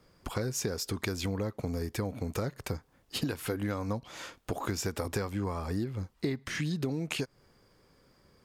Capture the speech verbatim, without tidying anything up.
Après, c'est à cette occasion-là qu'on a été en contact. Il a fallu un an pour que cette interview arrive. Et puis donc,